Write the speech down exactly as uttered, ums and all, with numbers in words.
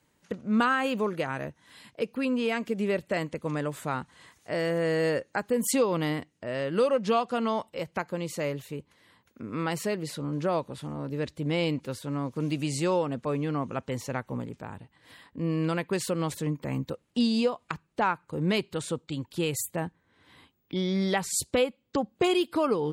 mai volgare e quindi è anche divertente come lo fa. Eh, attenzione, eh, loro giocano e attaccano i selfie, ma i selfie sono un gioco, sono divertimento, sono condivisione, poi ognuno la penserà come gli pare. Non è questo il nostro intento. Io attacco e metto sotto inchiesta l'aspetto pericoloso